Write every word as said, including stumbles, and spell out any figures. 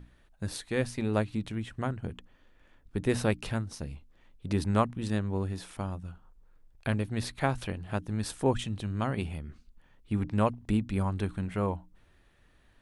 and is scarcely likely to reach manhood. But this I can say, he does not resemble his father. And if Miss Catherine had the misfortune to marry him, he would not be beyond her control.